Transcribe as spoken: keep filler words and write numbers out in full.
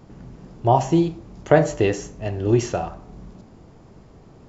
Marcy Prentice and Luisa